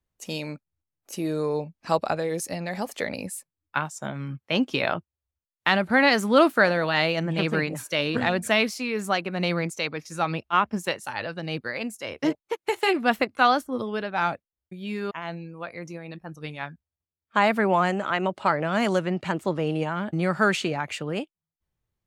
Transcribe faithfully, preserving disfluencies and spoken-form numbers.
team to help others in their health journeys. Awesome. Thank you. Annapurna is a little further away in the neighboring state. I would say she is like in the neighboring state, but she's on the opposite side of the neighboring state. But tell us a little bit about you and what you're doing in Pennsylvania. Hi, everyone. I'm Aparna. I live in Pennsylvania, near Hershey, actually.